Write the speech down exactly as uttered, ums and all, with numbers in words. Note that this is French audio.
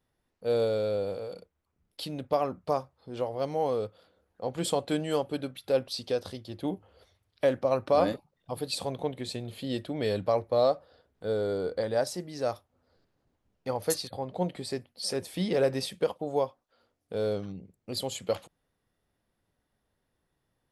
euh, qui ne parle pas. Genre vraiment, euh, en plus en tenue un peu d'hôpital psychiatrique et tout. Elle parle pas. Ouais. En fait, ils se rendent compte que c'est une fille et tout, mais elle parle pas. Euh, elle est assez bizarre. Et en fait, ils se rendent compte que cette, cette fille, elle a des super pouvoirs. Euh, et son super